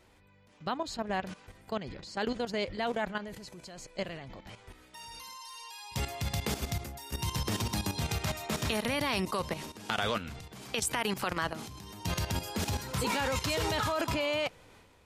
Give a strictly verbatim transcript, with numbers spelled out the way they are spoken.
Vamos a hablar con ellos. Saludos de Laura Hernández, escuchas Herrera en COPE. Herrera en COPE. Aragón. Estar informado. Y claro, ¿quién mejor que